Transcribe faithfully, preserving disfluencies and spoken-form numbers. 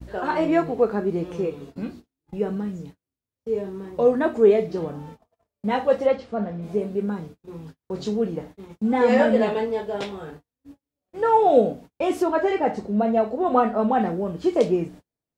Ah ebyokukwe kabireke. Yamanya. Yamanya. Olunaku yajja wano. Nakwatira kifaananyi zembe manyi. Okiwulira. Namanya ga mwana. No, ensonga teri kati kumanya kuba omwana omwana wono kitegeeza.